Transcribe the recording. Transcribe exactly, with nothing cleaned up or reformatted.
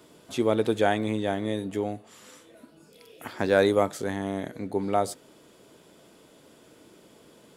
कराची वाले तो जाएंगे ही जाएंगे, जो हजारीबाग से हैं, गुमला